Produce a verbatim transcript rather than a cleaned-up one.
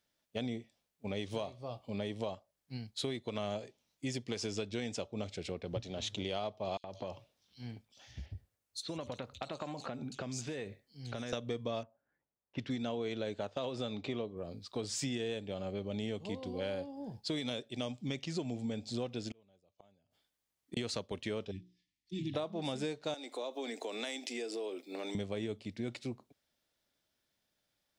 yani unaivaa unaivaa mm. so iko na hizi places za joints hakuna chochote but inashikilia hapa hapa mm. so unapata hata kama kamzee mm. kanaweza beba kitu inawe like a thousand kilograms cause si yeye ndio anabeba ni hiyo kitu oh. eh. so ina ina make hizo movements zote zile unaweza fanya hiyo support yote hapo mazeka niko hapo niko ninety years old na nimevaa hiyo kitu hiyo kitu